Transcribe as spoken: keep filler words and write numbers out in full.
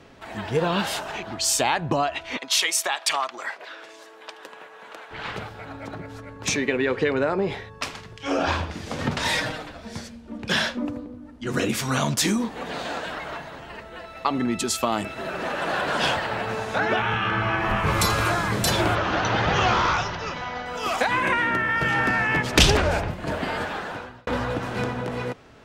Get off your sad butt and chase that toddler. Sure you're gonna be okay without me? You ready for round two? I'm gonna be just fine.